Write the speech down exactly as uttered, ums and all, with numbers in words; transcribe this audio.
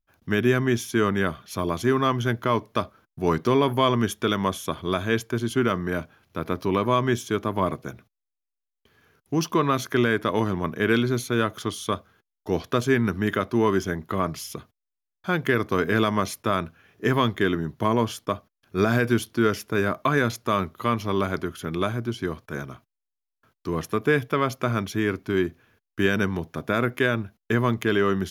Mediamission ja salasiunaamisen kautta voit olla valmistelemassa läheistesi sydämiä tätä tulevaa missiota varten. Uskon askeleita -ohjelman edellisessä jaksossa kohtasin Mika Tuovisen kanssa. Hän kertoi elämästään, evankeliumin palosta, lähetystyöstä ja ajastaan kansanlähetyksen lähetysjohtajana. Tuosta tehtävästä hän siirtyi pienen mutta tärkeän evankelioimis-